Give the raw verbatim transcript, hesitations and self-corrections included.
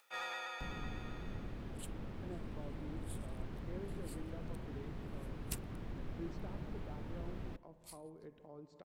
Enough about these. Uh, here is the agenda for today. Uh, we'll start with the background of how it all started.